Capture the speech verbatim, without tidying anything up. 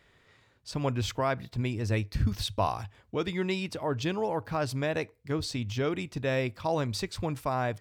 Someone described it to me as a tooth spa. Whether your needs are general or cosmetic, go see Jody today. Call him six one five,